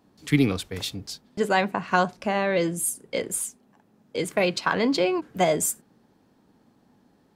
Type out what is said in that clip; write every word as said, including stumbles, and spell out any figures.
treating those patients. Design for healthcare is, is, is very challenging. There's